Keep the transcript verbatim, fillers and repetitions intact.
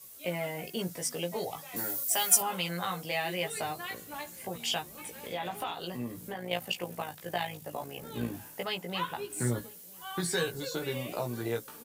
eh, inte skulle gå. Mm. Sen så har min andliga resa fortsatt i alla fall. Mm. Men jag förstod bara att det där inte var min, mm. det var inte min plats. Mm. Hur ser, hur ser din andlighet